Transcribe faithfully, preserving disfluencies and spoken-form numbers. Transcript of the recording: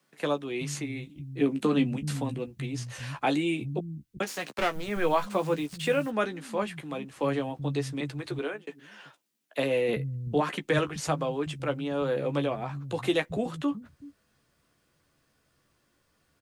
aquela do Ace, eu me tornei muito fã do One Piece. Ali, o que pra mim é meu arco favorito, tirando o Marineford, porque o Marineford é um acontecimento muito grande, é, o Arquipélago de Sabaody, pra mim, é, é o melhor arco, porque ele é curto,